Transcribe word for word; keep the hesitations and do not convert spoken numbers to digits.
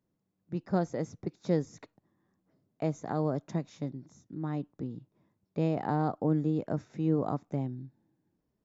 because as picturesque as our attractions might be there are only a few of them